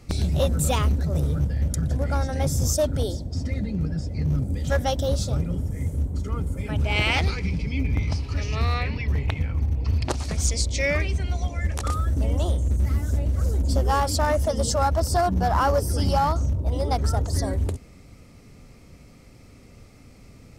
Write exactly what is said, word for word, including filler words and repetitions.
Exactly. We're going to Mississippi for vacation. My dad, my mom, my sister, and me. So guys, sorry for the short episode, but I will see y'all in the next episode.